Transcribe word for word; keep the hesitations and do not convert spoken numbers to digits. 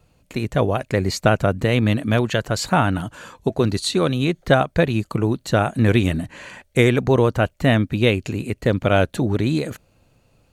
tlieta waqt li l-istat għaddej minn mewġa ta' sħana u kundizzjonijiet ta' periklu ta' nirien. Il-Buro tat-Temp jgħid li t-temperaturi